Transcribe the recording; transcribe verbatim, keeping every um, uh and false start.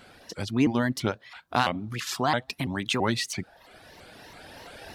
as we learn to um, reflect and rejoice together.